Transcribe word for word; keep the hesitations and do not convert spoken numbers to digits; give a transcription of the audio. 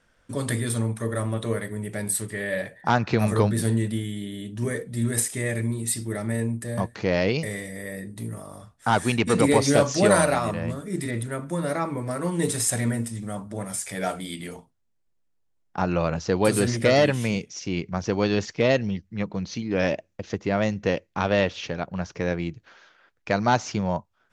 Conta che io sono un programmatore, quindi penso che Anche un... avrò com- bisogno di due, di due schermi sicuramente ok. e di una... Ah, quindi Io proprio direi di una buona postazione, direi. RAM, io direi di una buona RAM, ma non necessariamente di una buona scheda video. Allora, se vuoi Non so due se mi schermi, capisci. sì, ma se vuoi due schermi, il mio consiglio è effettivamente avercela una scheda video. Che al massimo